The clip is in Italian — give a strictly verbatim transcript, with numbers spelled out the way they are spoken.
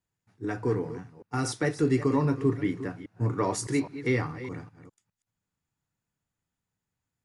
La corona ha aspetto di corona turrita, con rostri e ancora.